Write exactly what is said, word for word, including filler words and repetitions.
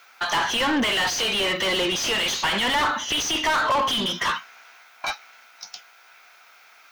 Adaptación de la serie de televisión española Física o Química.